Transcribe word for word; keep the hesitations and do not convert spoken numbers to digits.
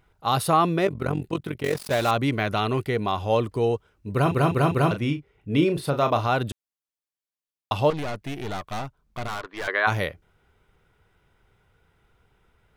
आसाम में ब्रह्मपुत्र के सैलाबी मैदानों के माहौल को ब्रह्म नीम सदाबहार माहौलियाती इलाक़ा करार दिया गया है।